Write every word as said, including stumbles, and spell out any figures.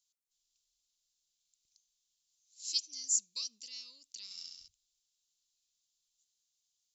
Фитнес бодрое утро.